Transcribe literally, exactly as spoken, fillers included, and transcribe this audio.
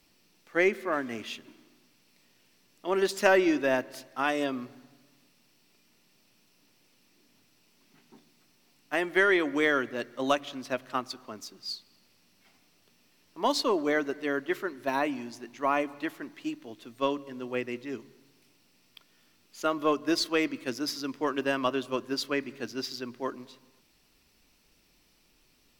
Pray for our nation. I want to just tell you that I am I am very aware that elections have consequences. I'm also aware that there are different values that drive different people to vote in the way they do. Some vote this way because this is important to them. Others vote this way because this is important.